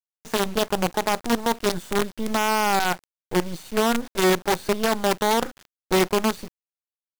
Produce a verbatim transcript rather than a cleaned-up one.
India como Copa Turbo, que en su última edición eh, poseía un motor eh, con un